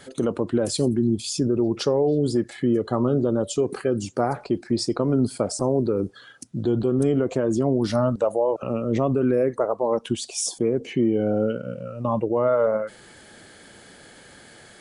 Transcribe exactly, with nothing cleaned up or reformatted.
que la population bénéficie de d'autres choses et puis il y a quand même de la nature près du parc et puis c'est comme une façon de, de donner l'occasion aux gens d'avoir un genre de legs par rapport à tout ce qui se fait puis euh, un endroit... Euh,